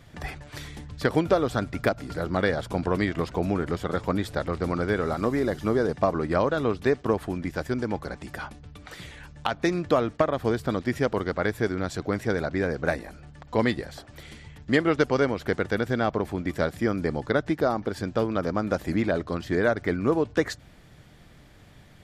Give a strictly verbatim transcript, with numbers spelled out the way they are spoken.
Se juntan los anticapis, las mareas, Compromís, los comunes, los errejonistas, los de Monedero, la novia y la exnovia de Pablo y ahora los de Profundización Democrática. Atento al párrafo de esta noticia porque parece de una secuencia de la vida de Brian. Comillas. Miembros de Podemos que pertenecen a Profundización Democrática han presentado una demanda civil al considerar que el nuevo texto